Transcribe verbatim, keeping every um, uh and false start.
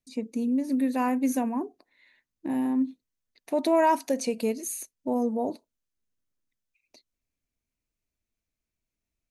geçirdiğimiz güzel bir zaman. Ee, fotoğraf da çekeriz bol bol.